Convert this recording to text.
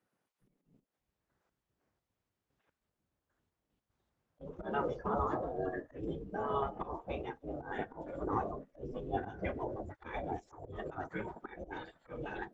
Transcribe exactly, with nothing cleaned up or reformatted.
Đó mình khó nói là tự nhiên nó có cái ngặt là không có nói, tự nhiên là nếu một phải là nói chuyện một bạn là